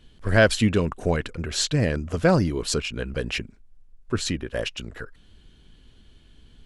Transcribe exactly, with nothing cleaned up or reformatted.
"Perhaps you don't quite understand the value of such an invention," proceeded Ashton-Kirk.